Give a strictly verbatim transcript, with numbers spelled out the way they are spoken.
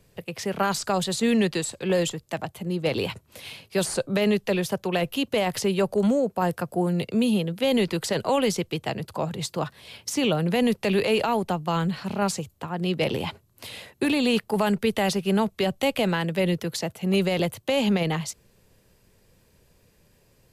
Esimerkiksi raskaus ja synnytys löysyttävät niveliä. Jos venyttelystä tulee kipeäksi joku muu paikka kuin mihin venytyksen olisi pitänyt kohdistua, silloin venyttely ei auta, vaan rasittaa niveliä. Yliliikkuvan pitäisikin oppia tekemään venytykset nivelet pehmeinä